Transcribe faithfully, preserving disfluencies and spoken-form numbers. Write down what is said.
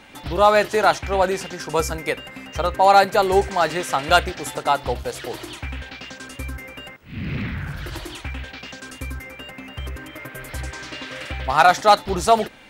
दुराव्याचे राष्ट्रवादीसाठी शुभ संकेत. शरद पवारांच्या लोक माझे सांगाती पुस्तकात गौप्यस्फोट. महाराष्ट्रात पुढचा